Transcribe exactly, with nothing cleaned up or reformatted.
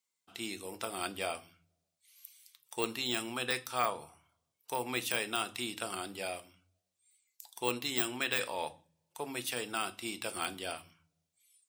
ที่ของทหารยามคนที่ยังไม่ได้เข้าก็ไม่ใช่หน้าที่ทหารยามคนที่ยังไม่ได้ออกก็ไม่ใช่หน้าที่ทหารยาม